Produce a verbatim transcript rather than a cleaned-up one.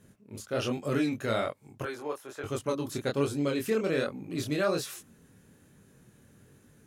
скажем, рынка производства сельхозпродукции, которой занимали фермеры, измерялась в